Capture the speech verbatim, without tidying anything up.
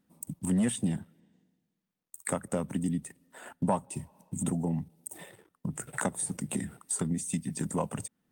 внешне как-то определить бхакти в другом. Вот как все-таки совместить эти два противоположных?